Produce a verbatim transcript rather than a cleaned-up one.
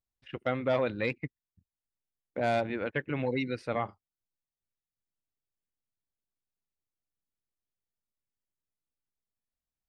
شوفان بقى ولا ايه؟ فبيبقى شكله مريب الصراحة.